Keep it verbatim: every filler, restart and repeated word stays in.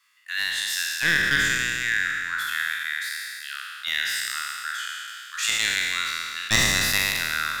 And then just